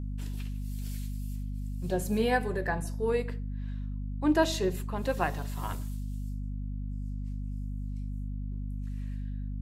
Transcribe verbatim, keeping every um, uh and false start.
Und das Meer wurde ganz ruhig und das Schiff konnte weiterfahren.